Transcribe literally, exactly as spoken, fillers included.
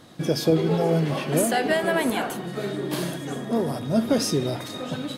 Особенного ничего? Особенного нет. Ну ладно, спасибо.